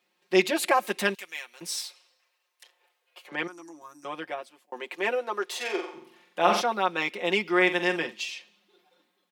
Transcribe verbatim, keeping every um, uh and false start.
They just got the Ten Commandments. Commandment number one, no other gods before me. Commandment number two, thou shalt not make any graven image.